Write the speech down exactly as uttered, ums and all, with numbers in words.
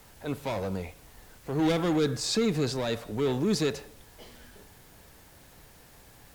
and follow me. For whoever would save his life will lose it,